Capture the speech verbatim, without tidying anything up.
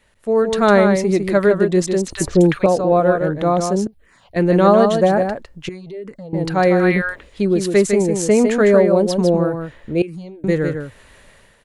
Four times he had covered the distance between Saltwater and Dawson, and the knowledge that, jaded and tired, he was facing the same trail once more made him bitter.